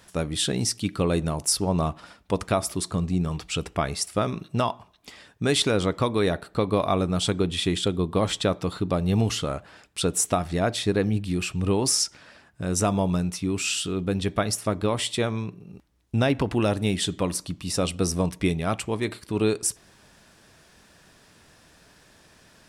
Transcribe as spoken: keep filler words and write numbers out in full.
Wiszyński, kolejna odsłona podcastu Skądinąd przed Państwem. No, myślę, że kogo jak kogo, ale naszego dzisiejszego gościa to chyba nie muszę przedstawiać. Remigiusz Mróz za moment już będzie Państwa gościem. Najpopularniejszy polski pisarz bez wątpienia. Człowiek, który